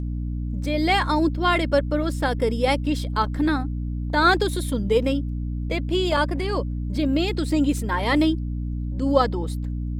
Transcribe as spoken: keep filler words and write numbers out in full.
जेल्लै अऊं थुआढ़े पर भरोसा करियै किश आखनां तां तुस सुनदे नेईं ते फ्ही आखदे ओ जे में तुसें गी सनाया नेईं। दूआ दोस्त